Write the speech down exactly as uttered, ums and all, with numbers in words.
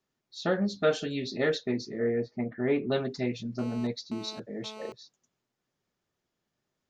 Certain special-use airspace areas can create limitations on the mixed use of airspace.